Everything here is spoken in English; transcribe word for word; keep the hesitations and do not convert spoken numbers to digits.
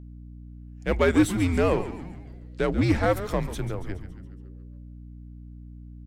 And by this we know that we have come to know him.